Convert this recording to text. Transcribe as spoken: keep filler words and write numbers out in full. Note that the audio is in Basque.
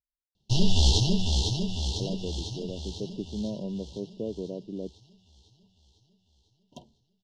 Ala da bizera, ez ezkizuna ondo jostea goratilat.